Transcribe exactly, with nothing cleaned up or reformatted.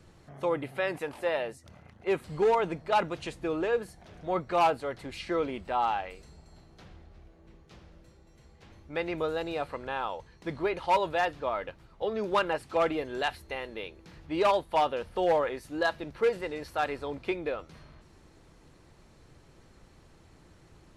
Thor defends and says, "If Gorr the God Butcher still lives, more gods are to surely die." Many millennia from now, the Great Hall of Asgard, only one Asgardian left standing. The Allfather Thor is left imprisoned inside his own kingdom.